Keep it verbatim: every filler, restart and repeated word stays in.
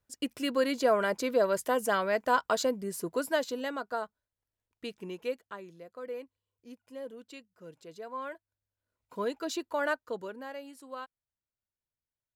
इतली बरी जेवणाची वेवस्था जावं येता अशें दिसूंकुच नाशिल्लें म्हाका. पिकनिकेक आयिल्लेकडेन इतलें रुचीक घरचें जेवण? खंय कशी कोणाक खबर ना रे ही सुवात?